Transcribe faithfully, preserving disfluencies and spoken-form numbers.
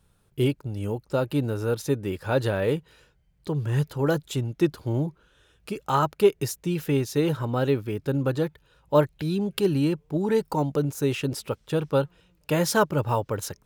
एक नियोक्ता की नज़र से देखा जाए तो मैं थोड़ा चिंतित हूँ कि आपके इस्तीफ़े से हमारे वेतन बजट और टीम के लिए पूरे कॉम्पेंसेशन स्ट्रक्चर पर कैसा प्रभाव पड़ सकता है।